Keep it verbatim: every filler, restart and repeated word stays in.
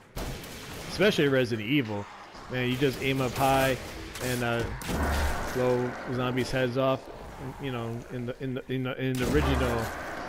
Especially Resident Evil. Man, you just aim up high and uh, blow zombies' heads off. You know, in the in the in the, in the original